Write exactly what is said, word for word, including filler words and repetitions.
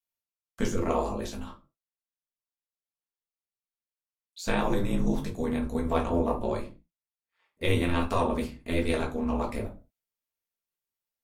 Pysy rauhallisena. Sää oli niin huhtikuinen kuin vain olla voi. Ei enää talvi, ei vielä kunnolla kevät.